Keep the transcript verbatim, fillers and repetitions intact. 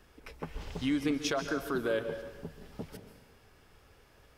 Using Chucker for the